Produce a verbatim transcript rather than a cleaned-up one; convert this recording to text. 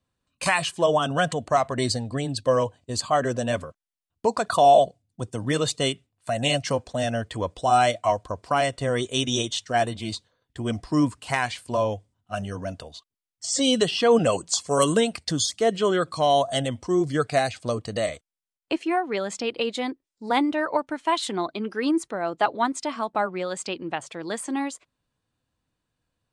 Cash flow on rental properties in Greensboro is harder than ever. Book a call with the Real Estate Financial Planner to apply our proprietary eighty-eight strategies to improve cash flow on your rentals. See the show notes for a link to schedule your call and improve your cash flow today. If you're a real estate agent, lender, or professional in Greensboro that wants to help our real estate investor listeners,